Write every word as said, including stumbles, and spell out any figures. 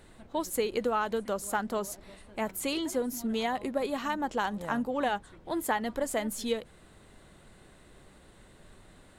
José Eduardo dos Santos. Erzählen Sie uns mehr über Ihr Heimatland Angola und seine Präsenz hier.